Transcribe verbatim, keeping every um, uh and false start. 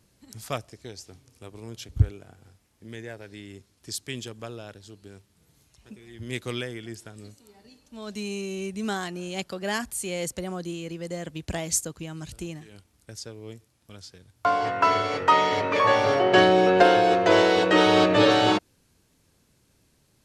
Infatti questo, la pronuncia è quella immediata, di ti spinge a ballare subito. I miei colleghi lì stanno... Sì, a ritmo di, di mani. Ecco, grazie e speriamo di rivedervi presto qui a Martina. Grazie a voi, buonasera.